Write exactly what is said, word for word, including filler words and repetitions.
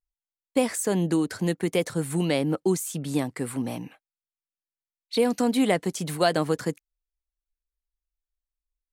Personne d'autre ne peut être vous-même aussi bien que vous-même. J'ai entendu la petite voix dans votre